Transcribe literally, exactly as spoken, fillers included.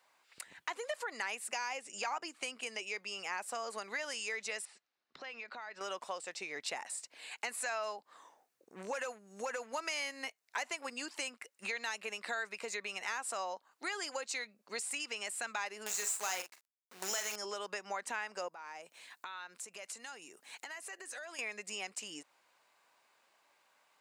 I think that for nice guys, y'all be thinking that you're being assholes when really you're just playing your cards a little closer to your chest. And so what a what a woman, I think when you think you're not getting curved because you're being an asshole, really what you're receiving is somebody who's just like letting a little bit more time go by um, to get to know you. And I said this earlier in the D M Ts.